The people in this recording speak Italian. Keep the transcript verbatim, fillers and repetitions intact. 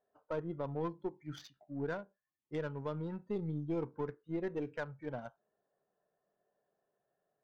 appariva molto più sicura, era nuovamente il miglior portiere del campionato.